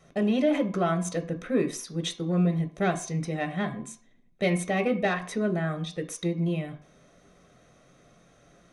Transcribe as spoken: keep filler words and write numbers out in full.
Anita had glanced at the proofs which the woman had thrust into her hands, then staggered back to a lounge that stood near.